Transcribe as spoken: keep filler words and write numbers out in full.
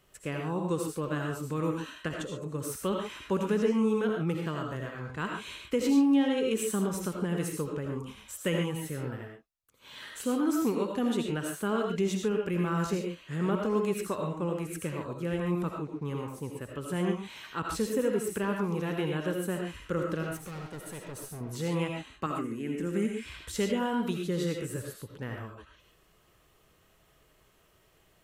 gospelového sboru Touch of Gospel pod vedením Michala Beránka, kteří měli i samostatné vystoupení, stejně silné. Slavnostní okamžik nastal, když byl primáři hematologicko-onkologického oddělení Fakultní nemocnice Plzeň a předsedovi správní rady nadace pro transplantace kostní dřeně Pavlu Jindrovi předán výtěžek ze vstupného.